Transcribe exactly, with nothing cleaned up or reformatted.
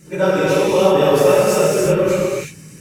કદાચ દેશોમાં વ્યવસાયિક સત્ય